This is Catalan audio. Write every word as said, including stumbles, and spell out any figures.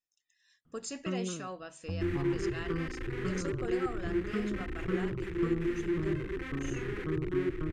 Potser per això ho va fer amb poques ganes i el seu col·lega holandès va parlar de globus interruptus.